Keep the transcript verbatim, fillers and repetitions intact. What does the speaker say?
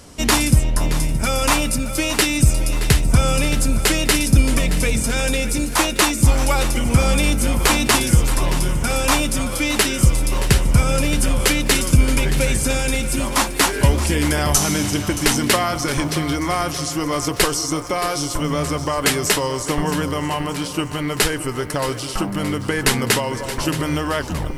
Hundreds and fifties, hundreds and fifties, them big face hundreds and fifties. So I do hundreds and fifties, hundreds and fifties, hundreds and fifties, them big face hundreds and fifties. Okay, now hundreds and fifties and fives, I hit changing lives. Just realize her purse is a thighs, just realize her body is closed. Don't worry, the mama just stripping to pay for the college, just stripping to bait in the ballers, stripping the racket.